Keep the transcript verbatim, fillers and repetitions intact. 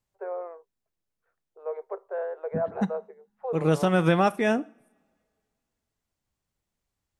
Lo que importa es lo que da plata. Así que, por razones de mafia.